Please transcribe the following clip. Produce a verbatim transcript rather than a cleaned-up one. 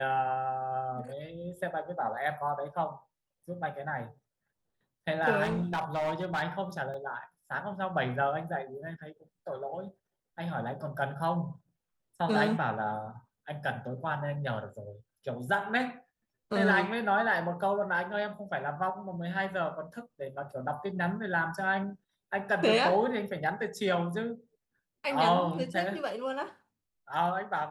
uh, mới sếp anh mới bảo là em có đấy không, giúp anh cái này. Thế là Trời. anh đọc rồi nhưng mà anh không trả lời lại. Sáng hôm sau bảy giờ anh dậy thì anh thấy cũng tội lỗi. Anh hỏi là anh còn cần không? Sau đó ừ. anh bảo là anh cần tối qua nên anh nhờ được rồi, kiểu giận đấy. Thế ừ. là anh mới nói lại một câu luôn là anh ơi em không phải là vong mà mười hai giờ còn thức để mà kiểu đọc tin nhắn để làm cho anh. Anh cần từ tối thì anh phải nhắn từ chiều chứ. Anh nhắn ờ, từ trước như vậy luôn á? Ờ anh bảo